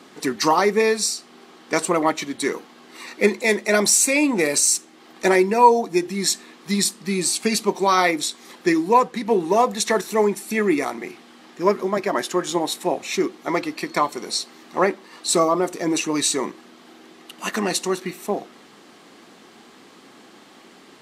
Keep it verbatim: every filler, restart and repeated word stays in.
what their drive is. That's what I want you to do. And, and, and I'm saying this, and I know that these, these, these Facebook Lives, they love, people love to start throwing theory on me. They love, oh my God, my storage is almost full. Shoot, I might get kicked off of this. All right? So I'm going to have to end this really soon. Why couldn't my storage be full?